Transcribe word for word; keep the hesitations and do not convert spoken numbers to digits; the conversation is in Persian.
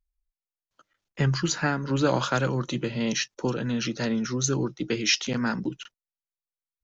امروز هم روز آخر اردیبهشت پر انرژی ترین روز اردیبهشتی من بود.